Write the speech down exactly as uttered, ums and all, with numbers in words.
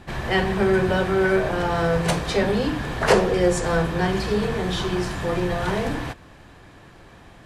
and her lover, um, Cherry, who is um, nineteen and she's forty-nine.